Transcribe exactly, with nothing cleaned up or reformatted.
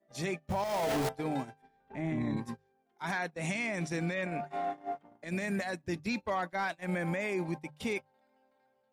Jake Paul was doing, and mm. I had the hands, and then and then as the deeper I got in M M A with the kick,